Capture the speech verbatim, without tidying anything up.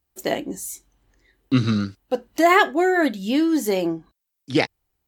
things. Mm-hmm. But that word using... Yeah.